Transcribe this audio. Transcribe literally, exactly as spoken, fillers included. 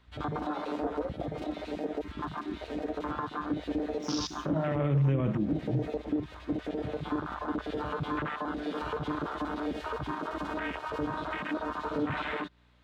S'ha debatut.